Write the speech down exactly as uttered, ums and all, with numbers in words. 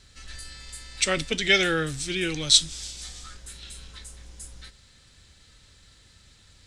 tried to put together a video lesson.